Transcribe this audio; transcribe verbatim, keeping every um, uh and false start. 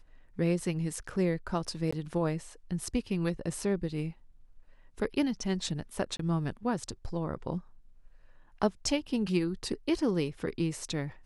raising his clear, cultivated voice and speaking with acerbity, for inattention at such a moment was deplorable, "of taking you to Italy for Easter.